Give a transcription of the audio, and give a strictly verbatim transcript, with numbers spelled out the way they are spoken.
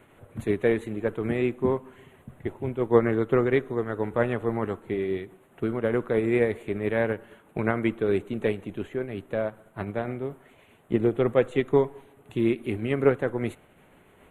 el secretario del sindicato médico, que junto con el doctor Greco, que me acompaña, fuimos los que tuvimos la loca idea de generar un ámbito de distintas instituciones y está andando, y el doctor Pacheco, que es miembro de esta comisión.